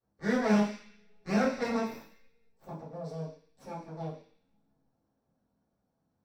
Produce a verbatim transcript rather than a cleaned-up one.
Alright, I don't promise that the music sounds good.